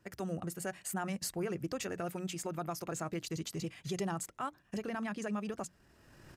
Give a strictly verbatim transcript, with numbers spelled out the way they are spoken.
k tomu, abyste se s námi spojili, vytočili telefonní číslo dva dva jedna pět čtyři čtyři jedenáct a řekli nám nějaký zajímavý dotaz.